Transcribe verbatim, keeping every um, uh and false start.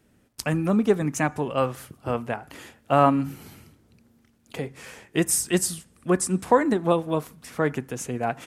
And let me give an example of, of that. Um, okay, it's it's what's important, that, well, well, before I get to say that,